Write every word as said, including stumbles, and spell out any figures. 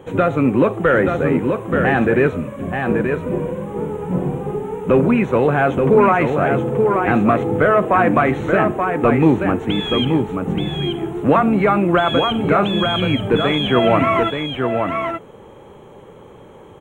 Doesn't look very safe, look very and safe. it isn't, and it isn't. The weasel has the poor eyesight and must verify and by scent the movements he sees. movements he sees. One young rabbit One doesn't young rabbit heed the danger warning. The danger warning.